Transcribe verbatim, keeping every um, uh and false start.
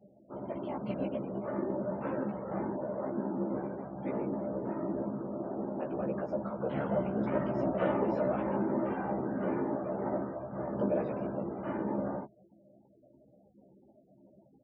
वाली कसम खाकर कहूं कि उस लड़की से मेरा कोई सवाल नहीं। तो मेरा यकीन है